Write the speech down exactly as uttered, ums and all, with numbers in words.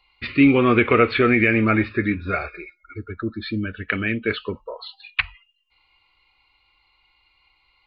Distinguono decorazioni di animali stilizzati, ripetuti simmetricamente e scomposti.